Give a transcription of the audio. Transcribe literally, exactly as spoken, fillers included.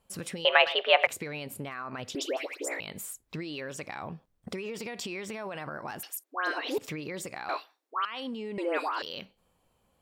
between my T P F experience now and my T P F experience three years ago. Three years ago, two years ago, whenever it was. Three years ago. I knew nobody.